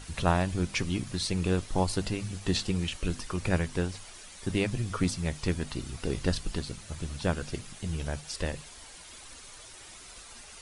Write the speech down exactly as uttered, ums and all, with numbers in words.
The client will attribute the singular paucity of distinguished political characters to the ever-increasing activity of the despotism of the majority in the United States.